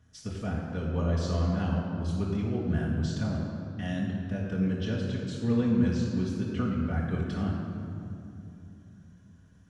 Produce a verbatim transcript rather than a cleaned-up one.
It's the fact that what I saw now was what the old man was telling, and that the majestic swirling mist was the turning back of time.